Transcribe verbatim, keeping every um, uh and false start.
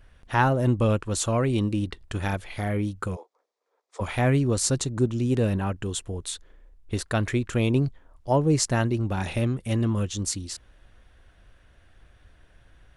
Hal and Bert were sorry indeed to have Harry go, for Harry was such a good leader in outdoor sports, his country training always standing by him in emergencies.